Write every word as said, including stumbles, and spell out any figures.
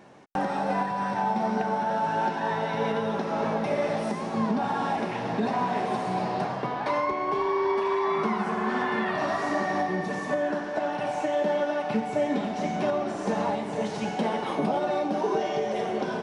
Could say magic on the side, said she got one on the way.